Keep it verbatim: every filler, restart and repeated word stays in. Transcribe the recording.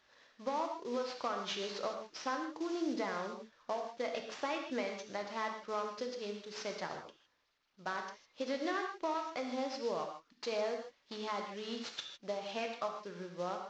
Bob was conscious of some cooling down of the excitement that had prompted him to set out, but he did not pause in his walk till he had reached the head of the river